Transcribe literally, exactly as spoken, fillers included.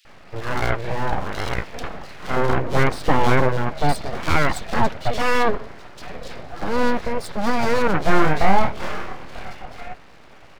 Oh, Master, I don't know just how to speak to them. Oh, that's why I'm going there.